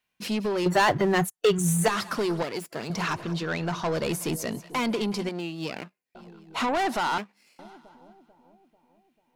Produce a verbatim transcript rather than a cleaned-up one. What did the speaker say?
If you believe that, then that's exactly what is going to happen during the holiday season and into the new year. However,